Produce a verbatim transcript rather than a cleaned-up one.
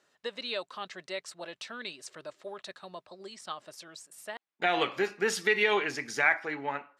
The video contradicts what attorneys for the four Tacoma police officers said. Now look, this, this video is exactly what